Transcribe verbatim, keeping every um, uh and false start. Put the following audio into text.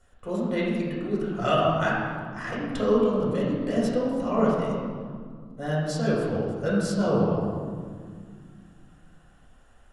It wasn't anything to do with her. I, I'm told on the very best authority. And so forth, and so on.